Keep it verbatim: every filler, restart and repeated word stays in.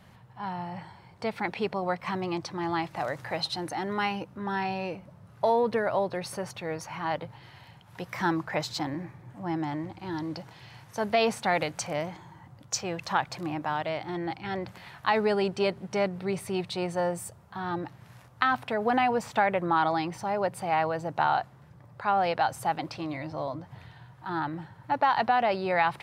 uh, different people were coming into my life that were Christians, and my, my older, older sisters had become Christian women, and so they started to to talk to me about it, and and I really did did receive Jesus um, after when I was started modeling. So I would say I was about probably about seventeen years old, um, about about a year after